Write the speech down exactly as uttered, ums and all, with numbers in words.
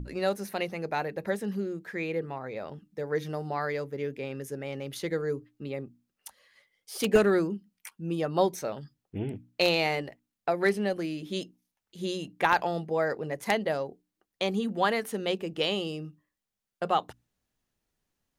You know what's this funny thing about it? The person who created Mario, the original Mario video game, is a man named Shigeru Miyam- Shigeru Miyamoto. Mm. And originally he he got on board with Nintendo and he wanted to make a game about